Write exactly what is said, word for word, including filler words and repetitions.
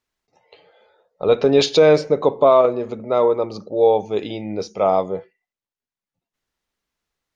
"Ale te nieszczęsne kopalnie wygnały nam z głowy i inne sprawy."